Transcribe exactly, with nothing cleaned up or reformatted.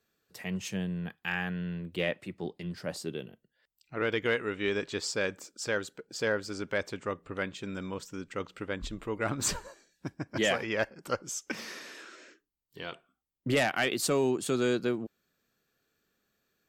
attention and get people interested in it. I read a great review that just said serves serves as a better drug prevention than most of the drugs prevention programs. Yeah, like, yeah, it does. Yeah, yeah. I so so the the